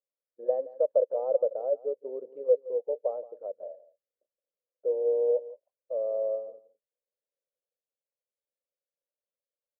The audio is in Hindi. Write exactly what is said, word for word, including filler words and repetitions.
लेंस का प्रकार बता जो दूर की वस्तुओं को पास दिखाता है। तो